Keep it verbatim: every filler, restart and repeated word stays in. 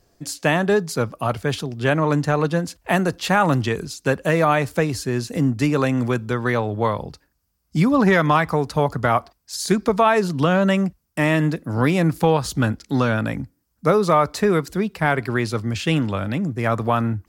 standards of artificial general intelligence, and the challenges that A I faces in dealing with the real world. You will hear Michael talk about supervised learning and reinforcement learning. Those are two of three categories of machine learning, the other one